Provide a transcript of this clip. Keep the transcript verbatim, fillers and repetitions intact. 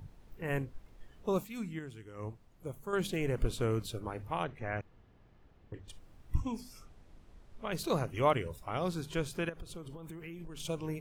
And, well, a few years ago, the first eight episodes of my podcast, poof, well, I still have the audio files, it's just that episodes one through eight were suddenly